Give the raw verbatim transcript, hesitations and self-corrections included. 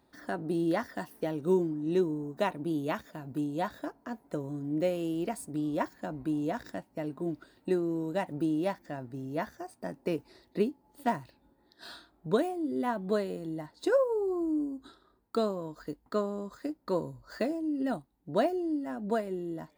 Viaja hacia algún lugar, viaja, viaja, ¿a dónde irás? Viaja, viaja hacia algún lugar, viaja, viaja hasta aterrizar. Vuela, vuela, ¡shuu! Coge, coge, cógelo. Vuela, vuela,